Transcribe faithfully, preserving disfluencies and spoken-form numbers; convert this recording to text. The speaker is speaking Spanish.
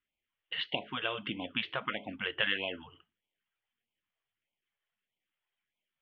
Esta fue la última pista para completar el álbum.